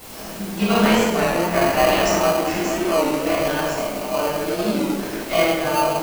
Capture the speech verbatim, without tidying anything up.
Given my experience, I am someone who treats people with fairness and equality, and um,